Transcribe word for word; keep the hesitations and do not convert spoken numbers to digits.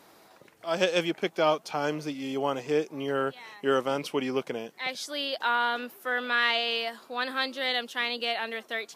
Uh, have you picked out times that you, you want to hit in your, yeah. your events? What are you looking at? Actually, um, for my one hundred, I'm trying to get under thirteen.